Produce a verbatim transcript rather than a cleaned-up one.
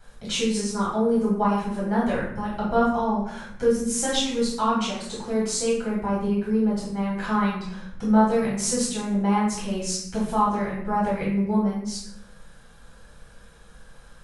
It chooses not only the wife of another, but, above all, those incestuous objects declared sacred by the agreement of mankind, the mother and sister in the man's case, the father and brother in the woman's.